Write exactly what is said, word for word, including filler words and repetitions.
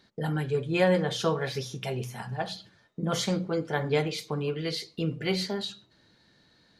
La mayoría de las obras digitalizadas no se encuentran ya disponibles impresas